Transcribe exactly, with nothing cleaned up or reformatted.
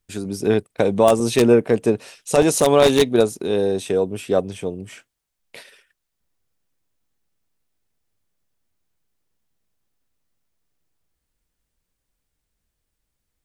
Biz evet ka- bazı şeyleri kaliteli. Sadece Samurai Jack biraz e, şey olmuş, yanlış olmuş.